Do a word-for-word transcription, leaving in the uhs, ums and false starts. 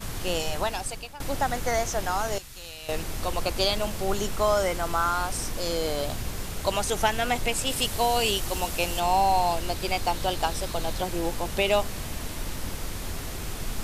que, bueno, se quejan justamente de eso, ¿no? De que como que tienen un público de nomás, eh, como su fandom específico y como que no, no tiene tanto alcance con otros dibujos, pero